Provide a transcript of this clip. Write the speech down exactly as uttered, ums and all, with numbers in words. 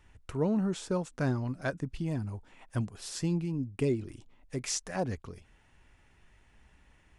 thrown herself down at the piano and was singing gaily, ecstatically.